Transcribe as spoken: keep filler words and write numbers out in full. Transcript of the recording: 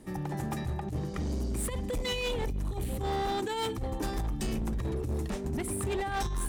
Cette nuit est profonde, mais si la